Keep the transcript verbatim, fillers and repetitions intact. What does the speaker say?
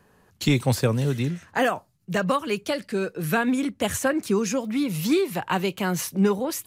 Qui est concerné, Odile ? Alors, d'abord, les quelques vingt mille personnes qui aujourd'hui vivent avec un neurosthénie.